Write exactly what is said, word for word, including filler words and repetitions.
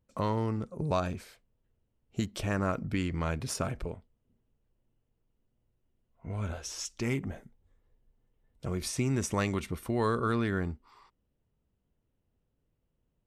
own life, he cannot be my disciple. What a statement. Now, we've seen this language before earlier in